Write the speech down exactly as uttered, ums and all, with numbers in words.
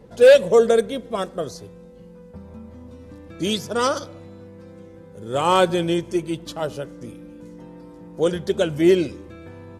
stake holder की partnership, तीसरा राजनीतिक इच्छा शक्ति, पॉलिटिकल विल,